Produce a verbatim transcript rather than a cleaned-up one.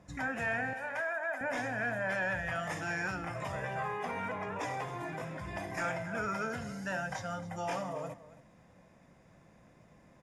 Göle yandayım, gönlümde açan var.